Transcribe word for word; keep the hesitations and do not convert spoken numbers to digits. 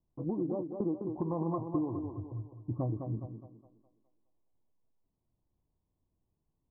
Bu ilaç sürekli kullanılmak diye oluyor ifadesini.